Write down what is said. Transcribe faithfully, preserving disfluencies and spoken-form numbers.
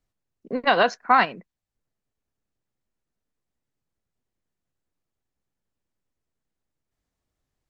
No, that's kind.